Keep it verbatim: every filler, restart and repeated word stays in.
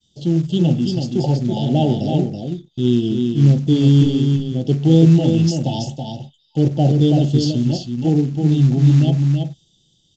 tú finalizas tu jornada laboral y no te, no te pueden molestar por parte de la oficina por, por ninguna